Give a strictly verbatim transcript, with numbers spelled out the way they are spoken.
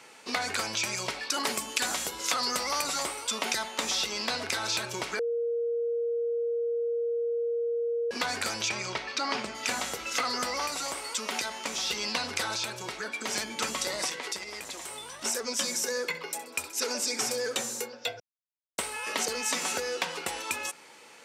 My country, oh, Dominica, from Rosa to Capuchin and Cachaco. My country, oh, Dominica, from Rosa to Capuchin and Cachaco. Represent, don't hesitate. Seven six seven, seven six seven, seven six seven.